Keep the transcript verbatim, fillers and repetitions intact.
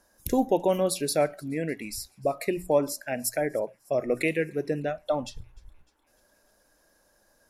Two Poconos resort communities, Buck Hill Falls and Skytop, are located within the township.